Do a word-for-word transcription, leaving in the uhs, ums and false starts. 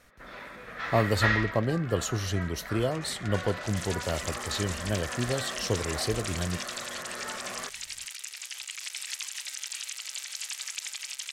El desenvolupament dels usos industrials no pot comportar afectacions negatives sobre la seva dinàmica.